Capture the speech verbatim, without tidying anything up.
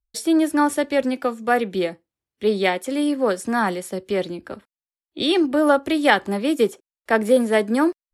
почти не знал соперников в борьбе. Приятели его знали соперников. И им было приятно видеть, как день за днем